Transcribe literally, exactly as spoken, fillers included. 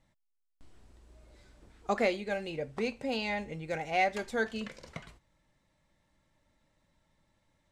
Okay, you're going to need a big pan, and you're going to add your turkey.